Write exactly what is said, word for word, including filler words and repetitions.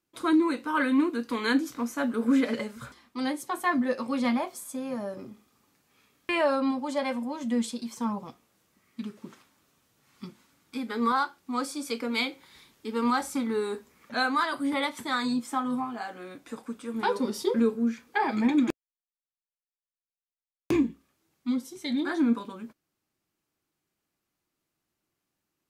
Montre-nous et parle-nous de ton indispensable rouge à lèvres. Mon indispensable rouge à lèvres, c'est euh, euh, mon rouge à lèvres rouge de chez Yves Saint Laurent. Il est cool. Mm. Et ben moi, moi aussi c'est comme elle. Et ben moi c'est le... Euh, moi le rouge à lèvres c'est un Yves Saint Laurent là, le pure couture. Mais ah le, toi aussi? Le rouge. Ah même. Moi aussi c'est lui. Ah j'ai même pas entendu.